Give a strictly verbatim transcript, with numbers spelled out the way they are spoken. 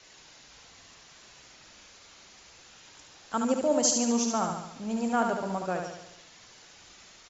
А мне помощь не нужна, мне не надо помогать.